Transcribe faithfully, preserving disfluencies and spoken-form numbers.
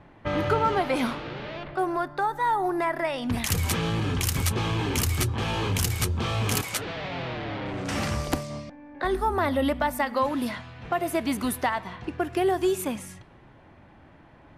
¿Cómo me veo? Como toda una reina. Algo malo le pasa a Goulia. Parece disgustada. ¿Y por qué lo dices?